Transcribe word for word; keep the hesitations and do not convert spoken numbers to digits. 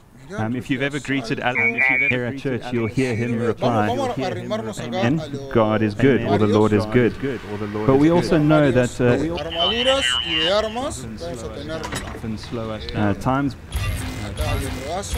Um, if you've ever greeted Allah here at church, you'll hear him reply, "Amen, God is good," or "the Lord is good." But we also know that uh, uh, times